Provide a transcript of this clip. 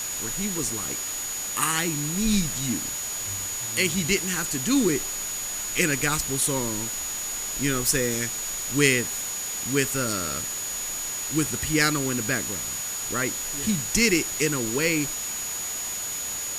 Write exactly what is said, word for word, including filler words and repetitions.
where he was like, I need you. And he didn't have to do it in a gospel song, you know what I'm saying, with with uh with the piano in the background, right? Yeah. He did it in a way